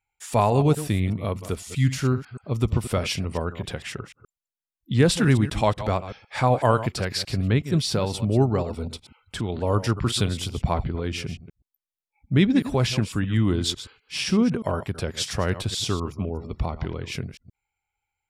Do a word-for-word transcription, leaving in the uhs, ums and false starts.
follow a theme of the future of the profession of architecture. Yesterday, we talked about how architects can make themselves more relevant to a larger percentage of the population. Maybe the question for you is, should architects try to serve more of the population?